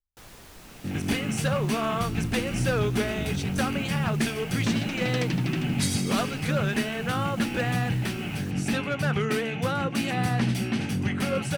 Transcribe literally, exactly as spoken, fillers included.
It's been so long, it's been so great. She taught me how to appreciate all the good and all the bad. Still remembering what we had. We grew up so